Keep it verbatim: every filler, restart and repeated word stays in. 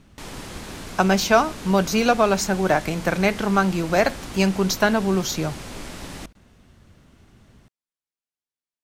Amb això, Mozilla vol assegurar que Internet romangui obert i en constant evolució.